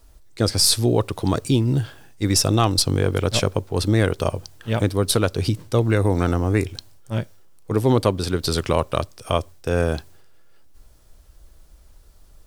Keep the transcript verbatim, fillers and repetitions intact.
ganska svårt att komma in i vissa namn som vi har velat ja. köpa på oss mer utav. Ja. Det har inte varit så lätt att hitta obligationer när man vill. Nej. Och då får man ta beslutet såklart att, att eh,